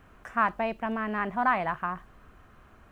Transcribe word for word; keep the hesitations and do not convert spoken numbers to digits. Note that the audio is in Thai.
ขาดไปประมาณนานเท่าไหร่ละคะ